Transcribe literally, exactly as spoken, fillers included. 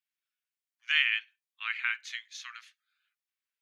Then I had to sort of